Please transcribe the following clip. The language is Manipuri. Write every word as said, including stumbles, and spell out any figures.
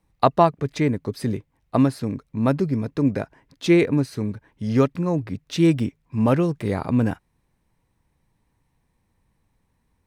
ꯑꯄꯥꯛꯄ ꯆꯦꯅ ꯀꯨꯞꯁꯤꯜꯂꯤ ꯑꯃꯁꯨꯡ ꯃꯗꯨꯒꯤ ꯃꯇꯨꯡꯗ ꯆꯦ ꯑꯃꯁꯨꯡ ꯌꯣꯠꯉꯧꯒꯤ ꯆꯦꯒꯤ ꯃꯔꯣꯜ ꯀꯌꯥ ꯑꯃꯅ